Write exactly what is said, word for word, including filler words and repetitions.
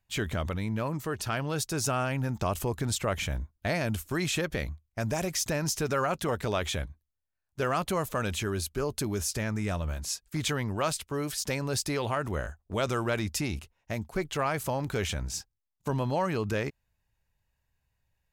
Furniture Company, known for timeless design and thoughtful construction, and free shipping, and that extends to their outdoor collection. Their outdoor furniture is built to withstand the elements, featuring rust-proof stainless steel hardware, weather-ready teak, and quick-dry foam cushions. For Memorial Day,